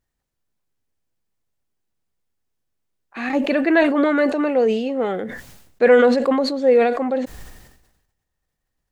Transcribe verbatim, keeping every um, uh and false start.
Ay, creo que en algún momento me lo dijo, pero no sé cómo sucedió la conversación.